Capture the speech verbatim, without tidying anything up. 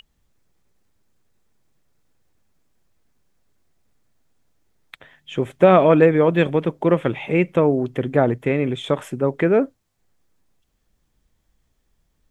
شفتها، اه، اللي هي بيقعدوا يخبطوا الكرة في الحيطة وترجع لتاني للشخص ده وكده.